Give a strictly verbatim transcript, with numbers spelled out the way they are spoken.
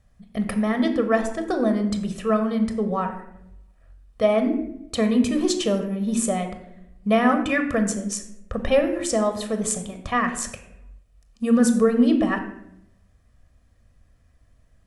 and commanded the rest of the linen to be thrown into the water. Then, turning to his children, he said, "Now, dear princes, prepare yourselves for the second task. You must bring me back